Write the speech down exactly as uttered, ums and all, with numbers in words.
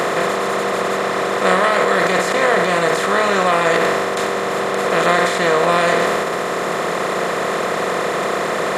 But right where it gets here again, it's really light. There's actually a light